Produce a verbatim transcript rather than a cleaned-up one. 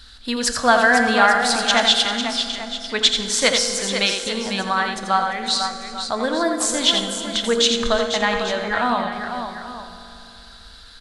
He was clever in the art of suggestion, which consists in making in the minds of others a little incision into which you put an idea of your own.